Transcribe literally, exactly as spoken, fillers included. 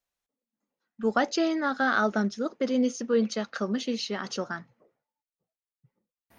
Буга чейин ага алдамчылык беренеси боюнча кылмыш иши ачылган.